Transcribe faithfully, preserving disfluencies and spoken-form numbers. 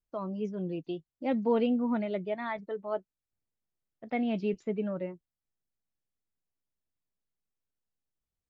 Song ही सुन रही थी यार, बोरिंग होने लग गया ना आजकल बहुत। पता नहीं, अजीब से दिन हो रहे हैं।